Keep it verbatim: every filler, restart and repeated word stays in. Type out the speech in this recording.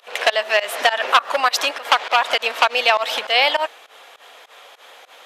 că le vezi, dar acum știind că fac parte din familia orhideelor,